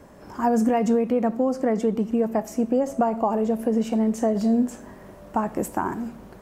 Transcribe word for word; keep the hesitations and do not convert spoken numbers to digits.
I was graduated a postgraduate degree of F C P S by College of Physicians and Surgeons, Pakistan.